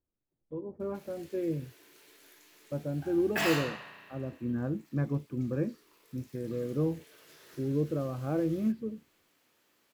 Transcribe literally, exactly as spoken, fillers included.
Todo fue bastante, bastante duro, pero a la final me acostumbré. Mi cerebro pudo trabajar en eso